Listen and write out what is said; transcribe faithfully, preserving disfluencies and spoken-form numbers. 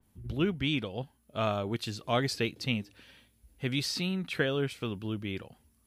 Blue Beetle, uh, which is August eighteenth. Have you seen trailers for the Blue Beetle?